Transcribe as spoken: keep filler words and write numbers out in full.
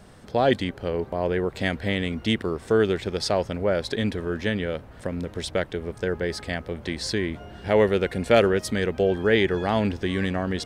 supply depot while they were campaigning deeper, further to the south and west into Virginia from the perspective of their base camp of D C However, the Confederates made a bold raid around the Union Army's